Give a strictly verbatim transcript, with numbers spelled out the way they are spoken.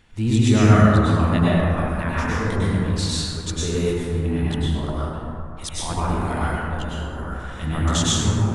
These germs are fed by natural enemies which live in man's blood, his body, and are